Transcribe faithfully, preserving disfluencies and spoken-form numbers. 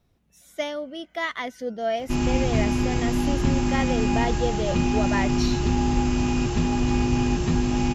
Se ubica al sudoeste de la zona sísmica del Valle de Wabash.